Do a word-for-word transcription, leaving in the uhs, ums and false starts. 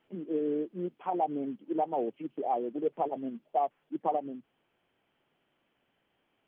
i-parliament ilamahhovisi ayo kule parliament staff i-parliament